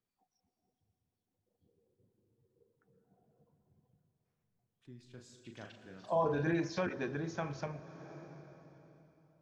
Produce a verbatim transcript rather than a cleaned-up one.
Please just speak up. Oh, there is, sorry, there is some some